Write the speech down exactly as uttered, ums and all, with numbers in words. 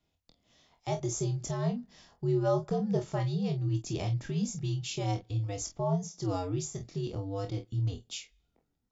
At the same time, we welcome the funny and witty entries being shared in response to our recently awarded image.